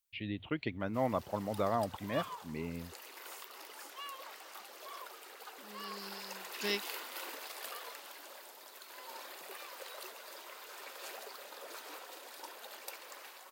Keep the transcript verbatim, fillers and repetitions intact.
j'ai des trucs et que maintenant on apprend le mandarin en primaire, mais... mais...